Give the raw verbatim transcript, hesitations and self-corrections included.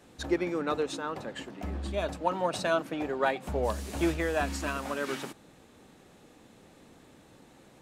It's giving you another sound texture to use. Yeah, it's one more sound for you to write for. If you hear that sound, whatever's